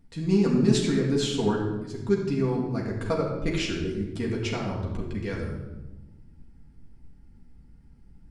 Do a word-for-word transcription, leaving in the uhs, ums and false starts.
To me, a mystery of this sort is a good deal like a cut-up picture that you give a child to put together.